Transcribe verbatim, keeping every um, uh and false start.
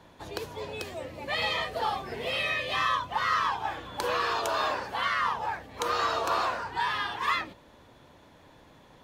Hands over here, yell power! Power! Power! Power!